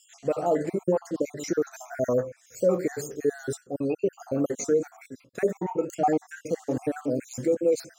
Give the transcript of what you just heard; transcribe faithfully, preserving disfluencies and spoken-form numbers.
But I do want to make sure that our focus is on Leon and make sure that we take a little bit of time to think on him and his goodness